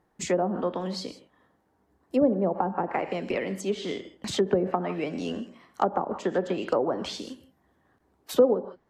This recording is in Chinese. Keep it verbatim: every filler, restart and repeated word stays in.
学到很多东西，因为你没有办法改变别人，即使是对方的原因而导致的这一个问题。所以我